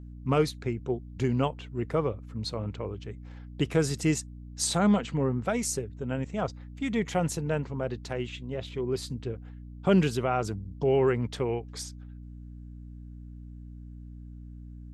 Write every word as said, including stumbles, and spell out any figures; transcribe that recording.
most people do not recover from Scientology because it is so much more invasive than anything else. If you do transcendental meditation, yes, you'll listen to hundreds of hours of boring talks